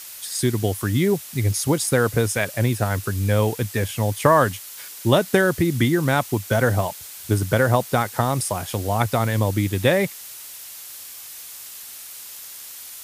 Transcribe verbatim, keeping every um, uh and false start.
suitable for you. You can switch therapists at any time for no additional charge. Let therapy be your map with BetterHelp. Visit betterhelp.com slash locked on MLB today